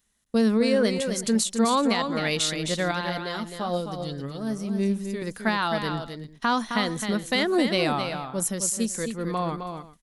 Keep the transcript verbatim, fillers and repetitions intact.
With real interest and strong admiration did her eye now follow the general as he moved through the crowd, and "How handsome a family they are," was her secret remark.